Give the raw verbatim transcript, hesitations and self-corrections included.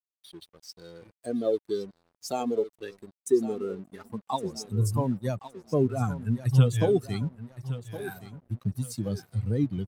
Dus dat uh, en melken, samen optrekken, timmeren, ja, gewoon alles. En dat is gewoon, ja, poot aan. En als je naar school ging, ja, die competitie was redelijk